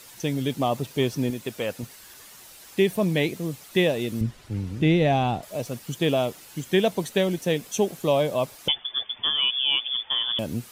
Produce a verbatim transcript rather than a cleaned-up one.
tænke lidt meget på spidsen ind i debatten. Det er formatet derinde. Mm-hmm. Det er, altså, du stiller, du stiller bogstaveligt talt to fløje op.